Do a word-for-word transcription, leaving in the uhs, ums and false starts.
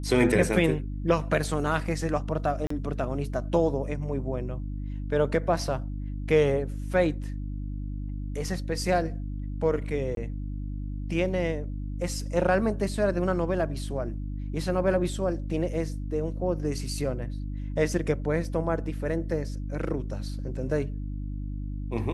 Son En interesantes. fin, los personajes, los prota- el protagonista, todo es muy bueno. Pero ¿qué pasa? Que Fate es especial porque tiene, es, es- realmente eso era de una novela visual. Y esa novela visual tiene, es de un juego de decisiones. Es decir, que puedes tomar diferentes rutas, ¿entendéis? Ujú.